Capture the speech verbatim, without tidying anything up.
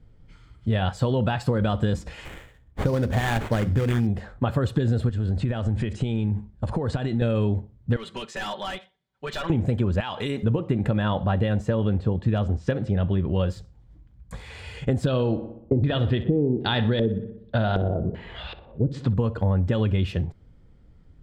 Yeah, so a little backstory about this. So in the past, like building my first business, which was in two thousand fifteen, of course, I didn't know there was books out, like, which I don't even think it was out. It, the book didn't come out by Dan Sullivan until two thousand seventeen, I believe it was. And so in two thousand fifteen, I'd read, uh, what's the book on delegation?